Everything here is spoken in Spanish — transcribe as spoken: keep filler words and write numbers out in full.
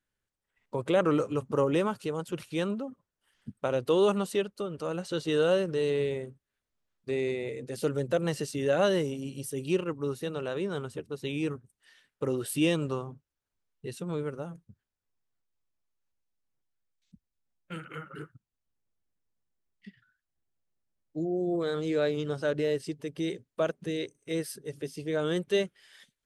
O claro, lo- los problemas que van surgiendo para todos, ¿no es cierto?, en todas las sociedades de, de, de solventar necesidades y, y seguir reproduciendo la vida, ¿no es cierto? Seguir produciendo. Eso es muy verdad. Uh, amigo, ahí no sabría decirte qué parte es específicamente,